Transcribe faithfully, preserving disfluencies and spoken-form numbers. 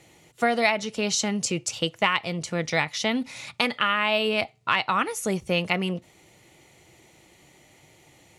further education to take that into a direction. And I, I honestly think, I mean,